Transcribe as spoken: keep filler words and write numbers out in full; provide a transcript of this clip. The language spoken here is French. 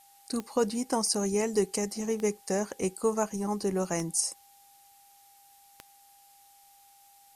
Tout produit tensoriel de quadrivecteur est covariant de Lorentz.